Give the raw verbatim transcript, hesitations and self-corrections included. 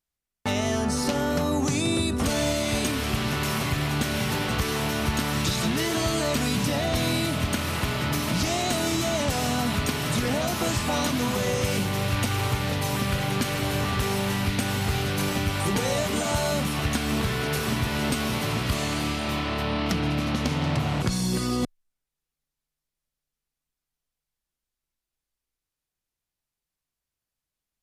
And so we pray just a little every day. Yeah, yeah, to help us find the way. The way of love.